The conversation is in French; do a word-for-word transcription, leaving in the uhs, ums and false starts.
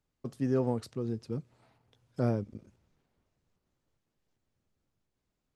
Autres vidéos vont exploser, tu vois. Euh,